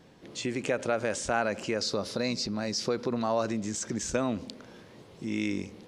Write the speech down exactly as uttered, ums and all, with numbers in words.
Tive que atravessar aqui à sua frente, mas foi por uma ordem de inscrição e